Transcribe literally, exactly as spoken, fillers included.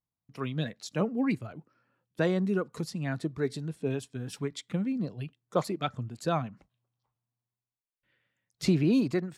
three minutes. Don't worry though, they ended up cutting out a bridge in the first verse which, conveniently, got it back under time. T V E didn't